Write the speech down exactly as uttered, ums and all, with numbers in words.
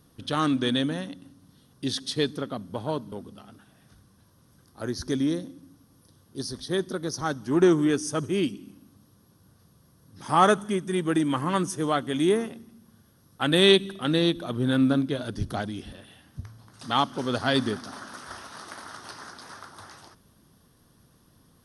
पहचान देने में इस क्षेत्र का बहुत योगदान है और इसके लिए इस क्षेत्र के साथ जुड़े हुए सभी भारत की इतनी बड़ी महान सेवा के लिए अनेक अनेक अभिनंदन के अधिकारी हैं। मैं आपको बधाई देता हूं।